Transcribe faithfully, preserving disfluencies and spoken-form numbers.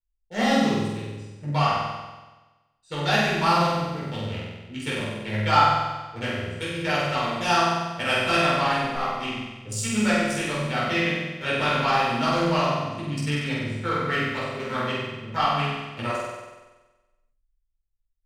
and those things combined. So imagine miles in portfolio. You said, okay, I've got whatever it is, fifty thousand dollars now, and I plan on buying the property as soon as I can save up the down payment. Then I plan on buying another one. I'll continue saving at this current rate plus whatever I'm making from the property, and I'll